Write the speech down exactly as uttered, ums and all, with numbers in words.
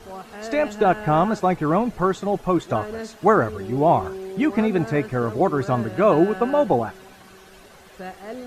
Stamps dot com is like your own personal post office, wherever you are. You can even take care of orders on the go with the mobile app.